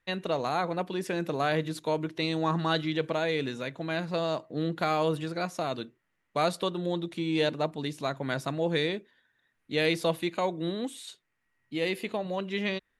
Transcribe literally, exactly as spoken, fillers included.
entra lá, quando a polícia entra lá, eles descobrem que tem uma armadilha pra eles. Aí começa um caos desgraçado. Quase todo mundo que era da polícia lá começa a morrer. E aí só fica alguns. E aí fica um monte de gente